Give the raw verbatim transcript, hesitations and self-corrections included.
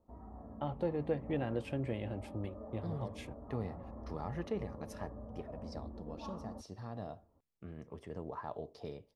啊，对对对，越南的春卷也很出名，也很好嗯，吃。对，主要是这两个菜点的比较多，剩下其他的，嗯，我觉得我还 OK。